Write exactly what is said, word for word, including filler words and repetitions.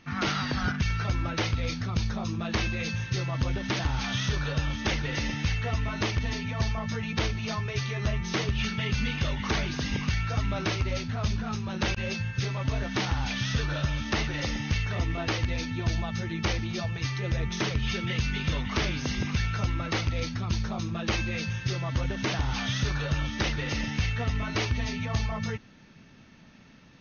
Come my lady, come, come my lady, you're my butterfly, sugar, baby. Come my lady, you're my pretty baby, I'll make your legs shake, you make me go crazy. Come my lady, come, come my lady, you're my butterfly, sugar, baby. Come my lady, you're my pretty baby, I'll make your legs shake, you make me go crazy. Come my lady, come, come my lady, you're my butterfly, sugar, baby. Come my lady, you're my pretty